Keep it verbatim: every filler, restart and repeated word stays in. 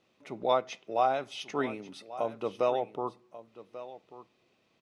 to watch live streams of developer